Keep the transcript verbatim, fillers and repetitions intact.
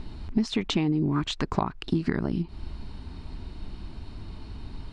Mister Channing watched the clock eagerly.